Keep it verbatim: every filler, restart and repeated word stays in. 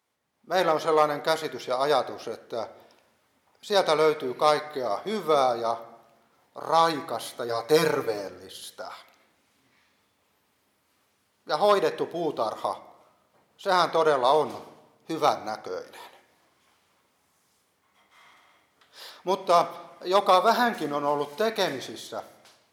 Meillä on sellainen käsitys ja ajatus, että sieltä löytyy kaikkea hyvää ja raikasta ja terveellistä. Ja hoidettu puutarha, sehän todella on hyvän näköinen. Mutta joka vähänkin on ollut tekemisissä